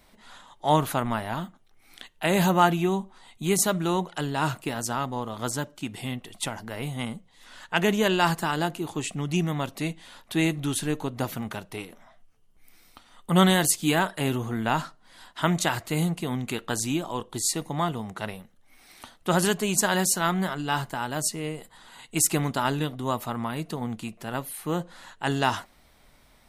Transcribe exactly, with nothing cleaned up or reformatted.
اور فرمایا اے حواریو، یہ سب لوگ اللہ کے عذاب اور غضب کی بھینٹ چڑھ گئے ہیں، اگر یہ اللہ تعالیٰ کی خوشنودی میں مرتے تو ایک دوسرے کو دفن کرتے۔ انہوں نے عرض کیا اے روح اللہ، ہم چاہتے ہیں کہ ان کے قضیے اور قصے کو معلوم کریں۔ تو حضرت عیسیٰ علیہ السلام نے اللہ تعالیٰ سے اس کے متعلق دعا فرمائی تو ان کی طرف اللہ